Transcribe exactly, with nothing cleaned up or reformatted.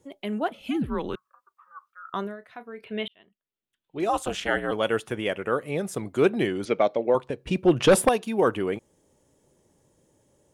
and what his role is on the Recovery Commission. We also share your letters to the editor and some good news about the work that people just like you are doing